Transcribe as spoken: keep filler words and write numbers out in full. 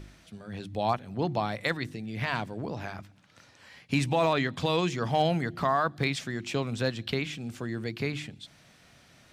customer has bought and will buy everything you have or will have. He's bought all your clothes, your home, your car, pays for your children's education, and for your vacations.